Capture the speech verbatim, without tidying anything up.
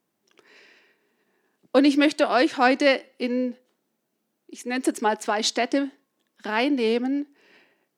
Und ich möchte euch heute in, ich nenne es jetzt mal zwei Städte reinnehmen,